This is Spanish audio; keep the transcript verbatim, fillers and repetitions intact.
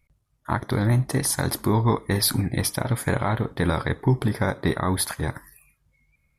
Actualmente Salzburgo es un estado federado de la República de Austria.